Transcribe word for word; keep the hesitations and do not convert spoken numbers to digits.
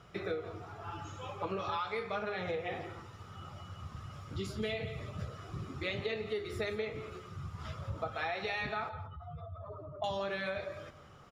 तो हम लोग आगे बढ़ रहे हैं, जिसमें व्यंजन के विषय में बताया जाएगा और